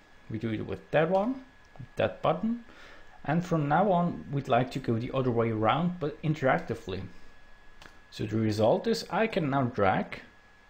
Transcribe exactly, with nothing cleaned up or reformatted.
We do it with that one, with that button. And from now on, we'd like to go the other way around, but interactively. So the result is I can now drag